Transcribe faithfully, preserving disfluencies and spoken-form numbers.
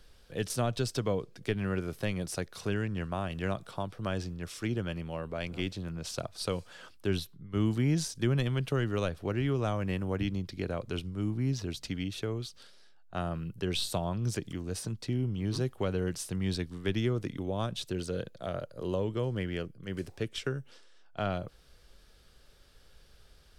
It's not just about getting rid of the thing. It's like clearing your mind. You're not compromising your freedom anymore by engaging in this stuff. So there's movies, doing an inventory of your life. What are you allowing in? What do you need to get out? There's movies, there's T V shows. Um, there's songs that you listen to, music, whether it's the music video that you watch, there's a, a logo, maybe, a, maybe the picture, uh,